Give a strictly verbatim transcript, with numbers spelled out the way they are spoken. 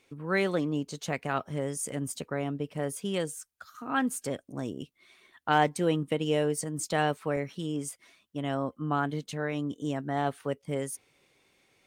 Really need to check out his Instagram because he is constantly uh, doing videos and stuff where he's, you know, monitoring E M F with his